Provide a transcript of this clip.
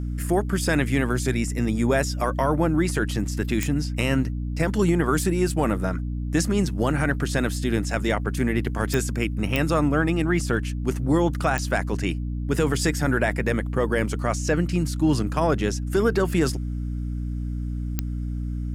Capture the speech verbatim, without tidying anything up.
four percent of universities in the U S are R one research institutions, and Temple University is one of them. This means one hundred percent of students have the opportunity to participate in hands-on learning and research with world-class faculty. With over six hundred academic programs across seventeen schools and colleges, Philadelphia's